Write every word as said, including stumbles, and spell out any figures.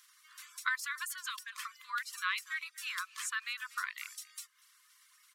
Our service is open from four to nine thirty p.m. Sunday to Friday.